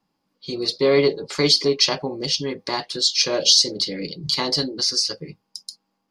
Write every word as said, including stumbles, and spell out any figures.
He was buried at the Priestley Chapel Missionary Baptist Church Cemetery in Canton, Mississippi.